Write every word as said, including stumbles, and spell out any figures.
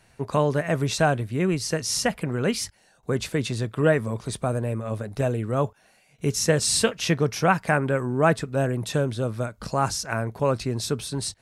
called Every Side of You. It's its second release, which features a great vocalist by the name of Deli Rowe. It's uh, such a good track and uh, right up there in terms of uh, class and quality and substance.